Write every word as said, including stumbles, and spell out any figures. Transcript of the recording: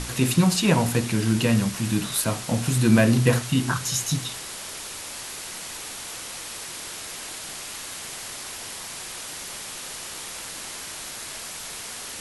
financière en fait que je gagne en plus de tout ça, en plus de ma liberté artistique.